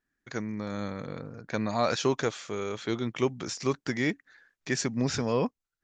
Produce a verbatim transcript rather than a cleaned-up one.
كان كان ع- شوكة في في يوجن كلوب، سلوت جه كسب موسم اهو.